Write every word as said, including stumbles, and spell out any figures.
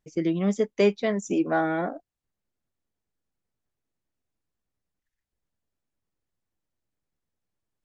Se le vino ese techo encima.